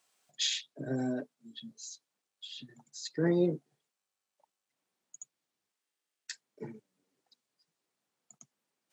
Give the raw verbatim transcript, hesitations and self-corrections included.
Uh, just share the screen.